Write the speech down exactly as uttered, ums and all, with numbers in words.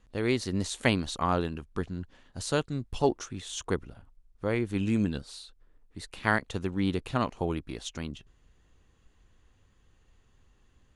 There is in this famous island of Britain a certain paltry scribbler, very voluminous, whose character the reader cannot wholly be a stranger.